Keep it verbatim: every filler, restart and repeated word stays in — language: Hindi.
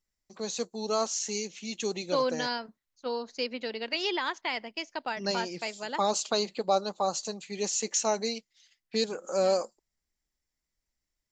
वैसे पूरा सेफ ही चोरी करते सोना। हैं। सो सेफ ही चोरी करते हैं। ये लास्ट आया था क्या इसका पार्ट, नहीं, फास्ट फाइव वाला? फास्ट फाइव के बाद में फास्ट एंड फ्यूरियस सिक्स आ गई। फिर हाँ।